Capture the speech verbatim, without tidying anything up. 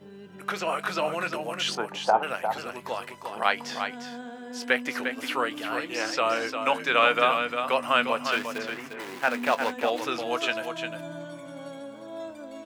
Because I, because I wanted to watch Saturday because it looked like a great, great spectacle for three games. Yeah. So, so knocked it over, over got home got by two thirty, had a couple of bolters watching it.